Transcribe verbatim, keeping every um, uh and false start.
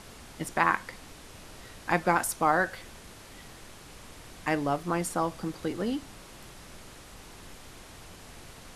It's back. I've got spark. I love myself completely.